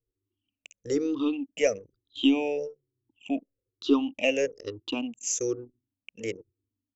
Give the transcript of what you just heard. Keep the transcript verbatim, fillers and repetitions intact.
Lim Hng Kiang, Choe Fook Cheong Alan and Chan Soon Lin.